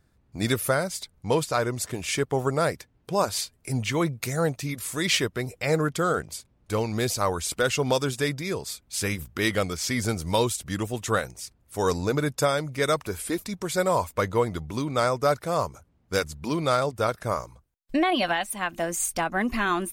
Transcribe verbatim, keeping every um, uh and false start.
Need it fast? Most items can ship overnight. Plus, enjoy guaranteed free shipping and returns. Don't miss our special Mother's Day deals. Save big on the season's most beautiful trends. For a limited time, get up to fifty percent off by going to Blue Nile dot com. That's Blue Nile dot com. Many of us have those stubborn pounds